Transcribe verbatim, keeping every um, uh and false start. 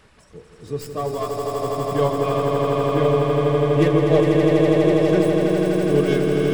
Została okupiona wielu osób, wszystkich, którym